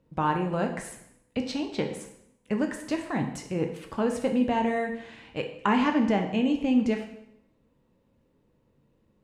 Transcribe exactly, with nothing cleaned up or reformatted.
body looks, it changes. It looks different. It, clothes fit me better. It, I haven't done anything different.